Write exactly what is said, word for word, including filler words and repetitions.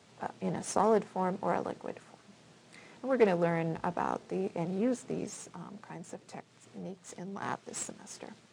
uh, in a solid form or a liquid form. And we're going to learn about the and use these um, kinds of techniques in lab this semester.